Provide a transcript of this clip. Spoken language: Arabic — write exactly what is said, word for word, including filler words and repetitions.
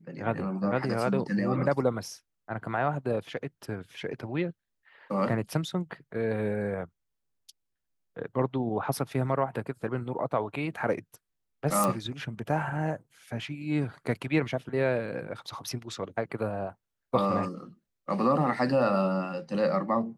يعني غالية انا بدور على حاجات غالية في غالية الميتينية ومن أبو واقف. لمس. أنا كان معايا واحدة في شقة في شقة أبويا، اه. كانت سامسونج. آه برضو حصل فيها مرة واحدة كده تقريبا النور قطع وكده اتحرقت. بس اه. الريزولوشن بتاعها فشيخ، كان كبير، مش عارف اللي هي خمسة وخمسين بوصة ولا حاجة كده، ضخمة يعني. اه. انا بدور على حاجة تلاقي أربعة